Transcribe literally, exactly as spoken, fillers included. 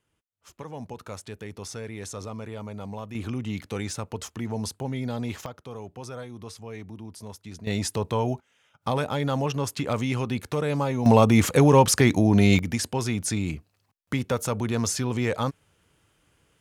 V prvom podcaste tejto série sa zameriame na mladých ľudí, ktorí sa pod vplyvom spomínaných faktorov pozerajú do svojej budúcnosti s neistotou, ale aj na možnosti a výhody, ktoré majú mladí v Európskej únii k dispozícii. Pýtať sa budem Silvie An...